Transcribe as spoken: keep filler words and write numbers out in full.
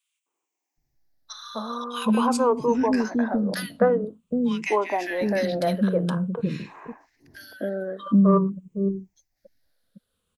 哦，我还没有做过马卡龙，但我感觉这应该是挺难的。嗯嗯嗯。